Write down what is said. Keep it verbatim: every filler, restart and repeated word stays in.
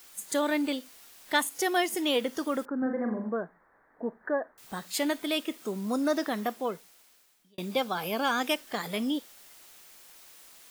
റെസ്റ്റോറന്റിൽ കസ്റ്റമേഴ്സിനെ എടുത്തു കൊടുക്കുന്നതിന് മുമ്പ് കുക്ക് ഭക്ഷണത്തിലേക്ക് തുമ്മുന്നത് കണ്ടപ്പോൾ എന്റെ വയറാകെ കലങ്ങി.